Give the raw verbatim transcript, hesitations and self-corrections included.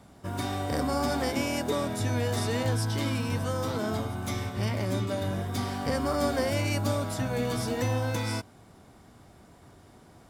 am unable to resist your evil love, and I am unable to resist.